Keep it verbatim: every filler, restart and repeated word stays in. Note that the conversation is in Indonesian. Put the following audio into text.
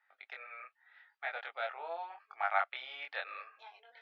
bikin metode baru, Gemar Rapi dan